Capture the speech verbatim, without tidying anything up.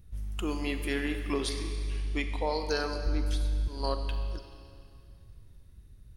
to me very closely. We call them lips, not